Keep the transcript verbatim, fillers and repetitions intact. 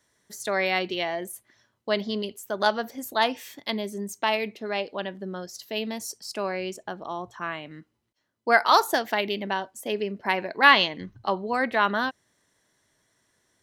story ideas when he meets the love of his life and is inspired to write one of the most famous stories of all time. We're also fighting about Saving Private Ryan, a war drama